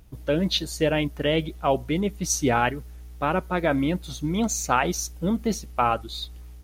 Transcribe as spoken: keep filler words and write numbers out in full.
O montante será entregue ao beneficiário para pagamentos mensais antecipados.